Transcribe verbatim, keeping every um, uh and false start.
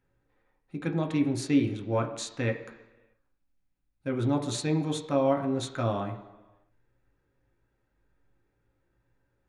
He could not even see his white stick. There was not a single star in the sky.